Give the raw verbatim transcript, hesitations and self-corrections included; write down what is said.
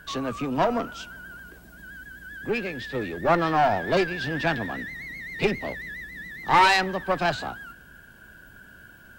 In a few moments. Greetings to you, one and all, ladies and gentlemen, people. I am the professor.